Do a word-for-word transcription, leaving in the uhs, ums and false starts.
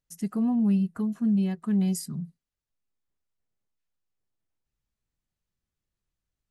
Estoy como muy confundida con eso.